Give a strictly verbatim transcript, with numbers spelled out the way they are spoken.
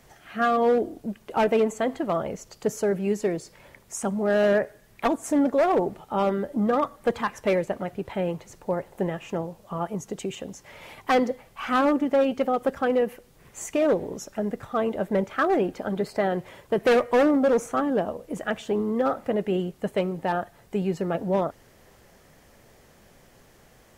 How are they incentivized to serve users somewhere else in the globe, um, not the taxpayers that might be paying to support the national uh, institutions? And how do they develop the kind of skills and the kind of mentality to understand that their own little silo is actually not going to be the thing that the user might want?